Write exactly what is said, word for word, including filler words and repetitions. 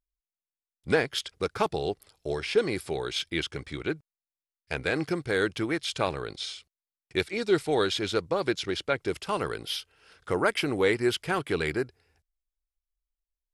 Next, the couple, or shimmy force, is computed and then compared to its tolerance. If either force is above its respective tolerance, correction weight is calculated